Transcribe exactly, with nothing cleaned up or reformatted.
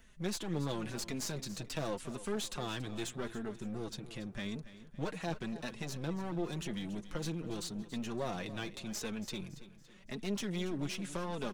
Mister Malone has consented to tell for the first time in this record of the militant campaign what happened at his memorable interview with President Wilson in July nineteen seventeen, an interview which he followed up